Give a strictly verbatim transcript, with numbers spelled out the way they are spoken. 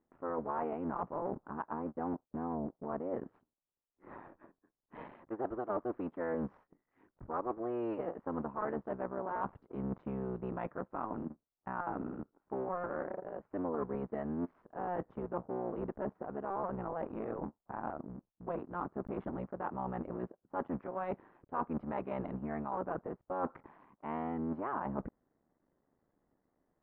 For a Y A novel, I, I don't know what is. This episode also features probably some of the hardest I've ever laughed into the microphone, um, for similar reasons uh, to the whole Oedipus of it all. I'm going to let you um, wait not so patiently for that moment. It was such a joy talking to Megan and hearing all about this book, and yeah, I hope